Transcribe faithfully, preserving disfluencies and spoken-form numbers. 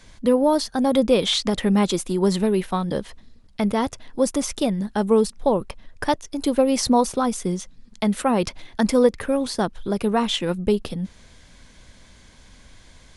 There was another dish that Her Majesty was very fond of, and that was the skin of roast pork cut into very small slices and fried until it curls up like a rasher of bacon.